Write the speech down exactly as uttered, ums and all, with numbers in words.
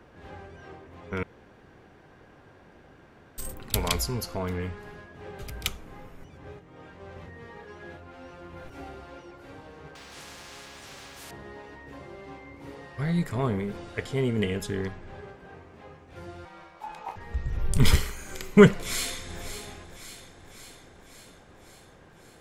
Uh, hold on, someone's calling me. Why are you calling me? I can't even answer.